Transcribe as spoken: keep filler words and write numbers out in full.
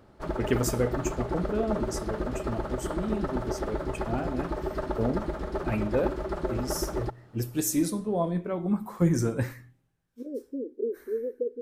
Porque você vai continuar comprando, você vai continuar consumindo, você vai continuar, né? Então, ainda eles, eles precisam do homem para alguma coisa, né?